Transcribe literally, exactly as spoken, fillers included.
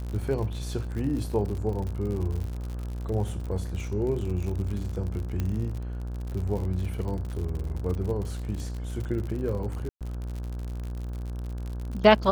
de faire un petit circuit, histoire de voir un peu euh, comment se passent les choses, genre de visiter un peu le pays, de voir les différentes, euh, bah, de voir ce que, ce que le pays a à offrir. D'accord.